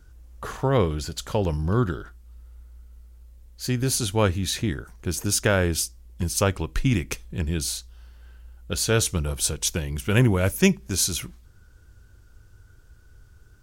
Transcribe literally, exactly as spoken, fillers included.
crows. It's called a murder. See, this is why he's here, because this guy is encyclopedic in his assessment of such things. But anyway, I think this is